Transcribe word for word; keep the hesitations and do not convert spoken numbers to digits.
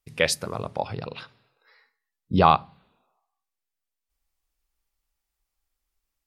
kestävällä pohjalla. Ja